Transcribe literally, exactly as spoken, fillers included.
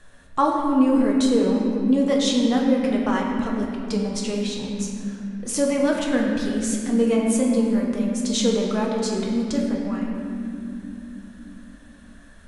All who knew her, too, knew that she never could abide public demonstrations, so they left her in peace and began sending her things to show their gratitude in a different way.